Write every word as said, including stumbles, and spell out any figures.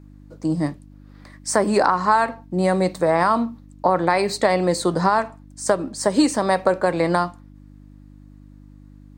सकती हैं। सही आहार, नियमित व्यायाम और लाइफस्टाइल में सुधार सब सही समय पर कर लेना